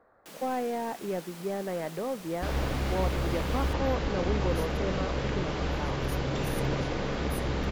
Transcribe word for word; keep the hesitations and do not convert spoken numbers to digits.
Kwaya ya vijana ya Dovya watakuja kwako na wimbo unaosema